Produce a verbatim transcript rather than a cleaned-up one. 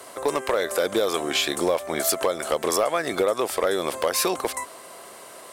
Законопроект, обязывающий глав муниципальных образований, городов, районов, поселков